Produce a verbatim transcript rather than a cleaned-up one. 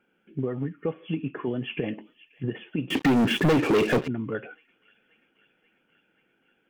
were roughly equal in strength, with his fleets being slightly outnumbered.